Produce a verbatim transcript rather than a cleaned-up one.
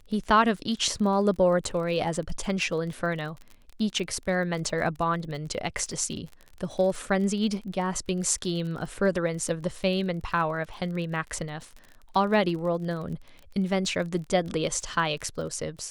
He thought of each small laboratory as a potential inferno, each experimenter a bondman to ecstasy, the whole frenzied, gasping scheme a furtherance of the fame and power of Henry Maxineff, already world-known, inventor of the deadliest high explosives.